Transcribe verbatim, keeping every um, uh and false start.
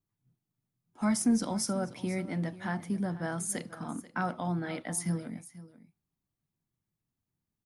Parsons also appeared in the Patti LaBelle sitcom "Out All Night" as Hilary.